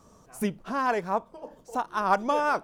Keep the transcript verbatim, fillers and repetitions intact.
สิบห้าเลยครับสะอาดมาก